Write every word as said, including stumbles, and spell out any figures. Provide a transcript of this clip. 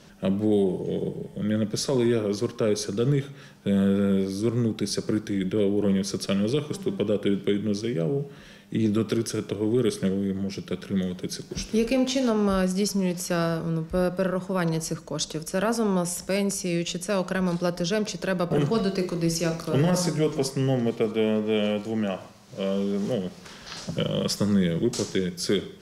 або не написали, я звертаюся до них, звернутися, прийти до органів соціального захисту, подати відповідну заяву. І до тридцятого вересня ви можете отримувати ці кошти. Яким чином здійснюється ну, перерахування цих коштів? Це разом з пенсією, чи це окремим платежем, чи треба приходити кудись? Як... У нас йде в основному це двома ну, основні виплати. Це